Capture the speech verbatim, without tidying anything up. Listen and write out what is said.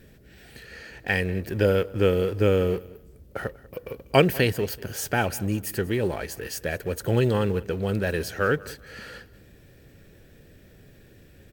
And the the the her unfaithful spouse needs to realize this, that what's going on with the one that is hurt